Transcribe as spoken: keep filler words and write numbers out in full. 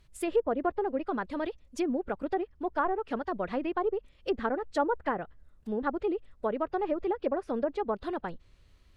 ସେହି ପରିବର୍ତ୍ତନଗୁଡ଼ିକ ମାଧ୍ୟମରେ ଯେ ମୁଁ ପ୍ରକୃତରେ ମୋ କାରର କ୍ଷମତା ବଢ଼ାଇ ଦେଇପାରିବି, ଏ ଧାରଣା ଚମତ୍କାର। ମୁଁ ଭାବୁଥିଲି ପରିବର୍ତ୍ତନ ହେଉଥିଲା କେବଳ ସୌନ୍ଦର୍ଯ୍ୟ ବର୍ଦ୍ଧନ ପାଇଁ।